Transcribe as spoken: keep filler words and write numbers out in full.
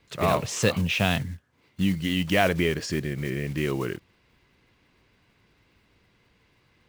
to be oh, able to sit in shame. You you got to be able to sit in it and deal with it.